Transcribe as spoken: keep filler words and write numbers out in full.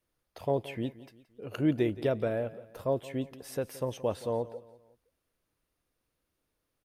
trente-huit rue des Gabers, trente-huit, sept cent soixante